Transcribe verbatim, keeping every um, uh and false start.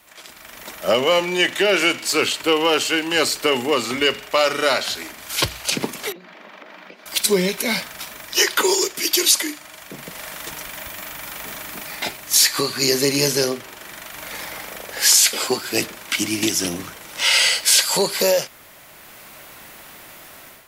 А вам не кажется, что ваше место возле параши? Вы это Никола Питерской? Сколько я зарезал, сколько перерезал, сколько...